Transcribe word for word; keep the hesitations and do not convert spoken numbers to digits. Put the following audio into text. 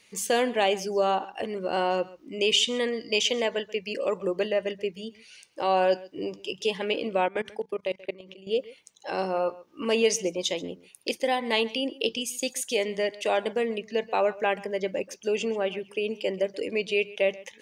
Concern rise हुआ national nation level पे भी और ग्लोबल लेवल पे भी और कि हमें इन्वायरमेंट को प्रोटेक्ट करने के लिए मेजर्स लेने चाहिए। इस तरह नाइनटीन एटी सिक्स के अंदर चॉर्नोबिल न्यूक्लियर पावर प्लांट के अंदर जब एक्सप्लोजन हुआ यूक्रेन के अंदर, तो इमीडिएट डेथ